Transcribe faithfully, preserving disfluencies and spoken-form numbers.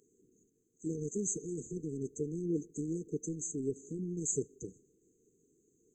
لو هتنسوا أي حاجة من التناول إياكوا تنسوا يوحنا ستة.